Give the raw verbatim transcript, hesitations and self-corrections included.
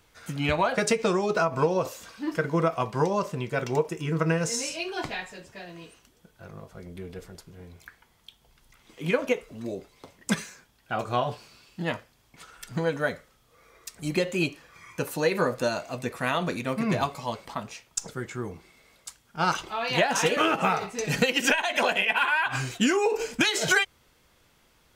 You know what? Gotta take the road to Arbroath. Gotta go to Arbroath and you gotta go up to Inverness. And the English accent's kinda neat. I don't know if I can do a difference between... You don't get... Whoa. Alcohol? Yeah. I'm gonna drink. You get the the flavor of the of the Crown, but you don't get mm. the alcoholic punch. That's very true. Ah. Oh yeah. Yes. I it, exactly. You. This drink.